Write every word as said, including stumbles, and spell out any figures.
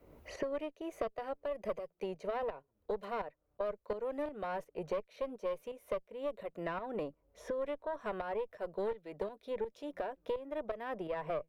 सूर्य की सतह पर धधकती ज्वाला, उभार और कोरोनल मास इजेक्शन जैसी सक्रिय घटनाओं ने सूर्य को हमारे खगोलविदों की रुचि का केंद्र बना दिया है।